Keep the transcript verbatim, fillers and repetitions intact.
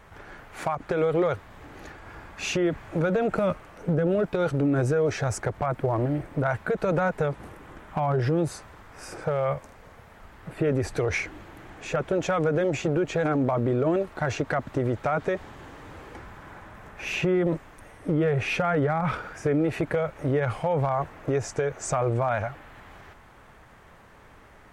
faptelor lor. Și vedem că de multe ori Dumnezeu și-a scăpat oamenii, dar câteodată au ajuns să fie distruși. Și atunci vedem și ducerea în Babilon ca și captivitate și Ieșaia semnifică Jehova este salvarea.